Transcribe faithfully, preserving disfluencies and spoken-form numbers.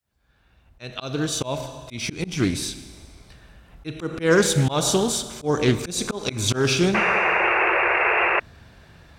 and other soft tissue injuries. It prepares muscles for a physical exertion